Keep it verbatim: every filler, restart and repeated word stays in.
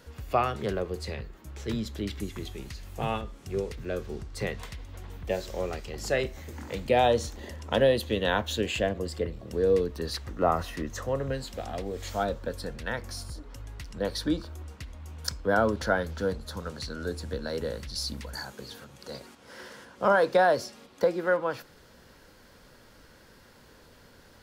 Farm your level ten. Please, please, please, please, please. Farm your level ten. That's all I can say. And guys, I know it's been an absolute shambles getting Will this last few tournaments, but I will try it better next next week, where I will try and join the tournaments a little bit later and just see what happens from there. Alright guys, thank you very much